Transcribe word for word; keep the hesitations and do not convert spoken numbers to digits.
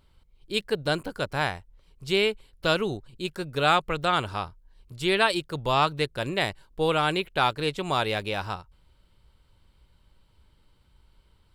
इक दंत-कथा ऐ जे तरु इक ग्रां प्रधान हा जेह्‌ड़ा इक बाघ दे कन्नै पौराणिक टाकरे च मारेआ गेआ हा।